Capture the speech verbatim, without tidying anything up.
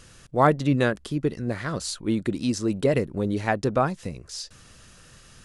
Why did you not keep it in the house where you could easily get it when you had to buy things?